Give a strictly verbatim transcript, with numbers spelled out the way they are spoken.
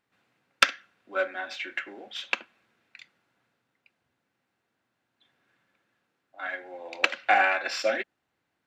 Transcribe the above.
Webmaster Tools. I will add a site.